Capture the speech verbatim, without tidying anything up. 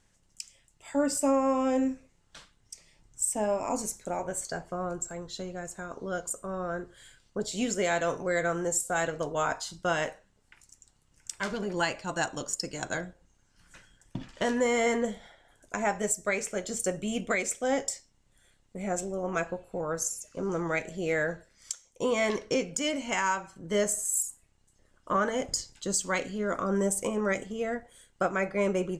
purse on. So I'll just put all this stuff on so I can show you guys how it looks on, which usually I don't wear it on this side of the watch, but I really like how that looks together. And then I have this bracelet, just a bead bracelet. It has a little Michael Kors emblem right here. And it did have this on it, just right here on this end right here, but my grandbaby